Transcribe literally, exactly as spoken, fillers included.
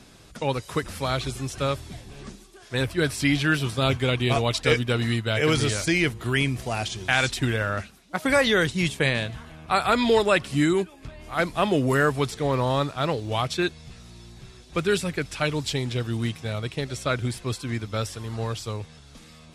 all the quick flashes and stuff. Man, if you had seizures, it was not a good idea uh, to watch it, W W E back in the It was in a the, sea of green flashes. Attitude Era. I forgot you're a huge fan. I, I'm more like you. I'm, I'm aware of what's going on. I don't watch it. But there's like a title change every week now. They can't decide who's supposed to be the best anymore, so